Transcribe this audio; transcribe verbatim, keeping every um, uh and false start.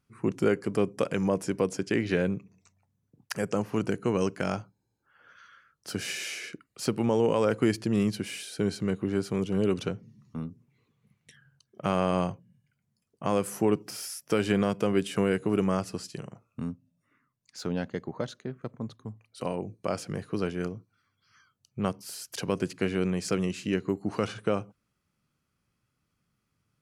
furt jako to, ta emancipace těch žen je tam furt jako velká, což se pomalu, ale jako jistě mění, což si myslím, jako, že je samozřejmě dobře. Hmm. A, ale furt ta žena tam většinou je jako v domácnosti. No. Hmm. Jsou nějaké kuchařky v Japonsku? Jsou, já jsem jako zažil. Nad třeba teďka, že nejslavnější jako kuchařka